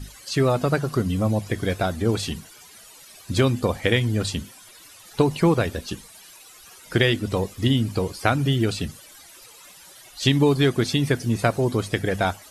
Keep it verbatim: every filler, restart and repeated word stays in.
父は温かく見守ってくれた両親、ジョンとヘレン・ヨシン、と兄弟たち、クレイグとディーンとサンディ・ヨシン、辛抱強く親切にサポートしてくれた